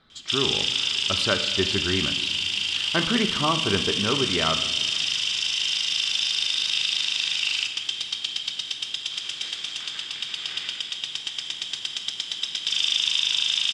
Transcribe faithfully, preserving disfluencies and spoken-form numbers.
Strewel of such disagreements. I'm pretty confident that nobody out